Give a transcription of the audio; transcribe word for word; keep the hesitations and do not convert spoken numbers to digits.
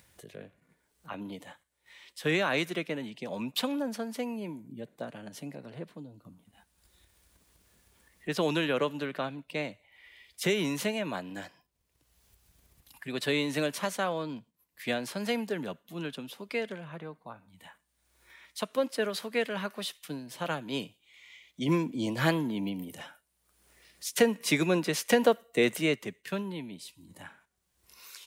것들을 압니다. 저희 아이들에게는 이게 엄청난 선생님이었다라는 생각을 해보는 겁니다. 그래서 오늘 여러분들과 함께 제 인생에 만난, 그리고 저희 인생을 찾아온 귀한 선생님들 몇 분을 좀 소개를 하려고 합니다. 첫 번째로 소개를 하고 싶은 사람이 임인한 님입니다. 스탠, 지금은 이제 스탠드업 데디의 대표님이십니다.